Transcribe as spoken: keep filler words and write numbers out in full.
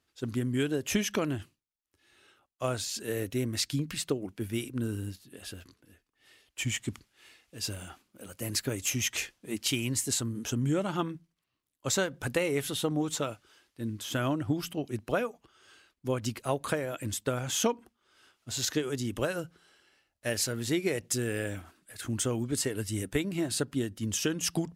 som bliver myrdet af tyskerne. Og øh, det er maskinpistol bevæbnede, altså øh, tyske, altså, eller danskere i tysk øh, tjeneste, som, som myrder ham. Og så et par dage efter, så modtager den sørgende hustru et brev, hvor de afkræver en større sum, og så skriver de i brevet, altså hvis ikke at, øh, at hun så udbetaler de her penge her, så bliver din søn skudt